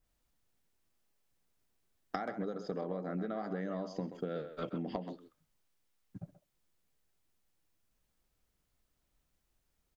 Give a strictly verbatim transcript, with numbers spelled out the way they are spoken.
عارف مدارس الرهبات، عندنا واحدة هنا أصلا في في المحافظة.